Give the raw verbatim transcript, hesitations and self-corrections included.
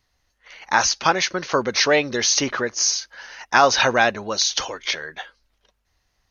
As punishment for betraying their secrets, Alhazred was tortured.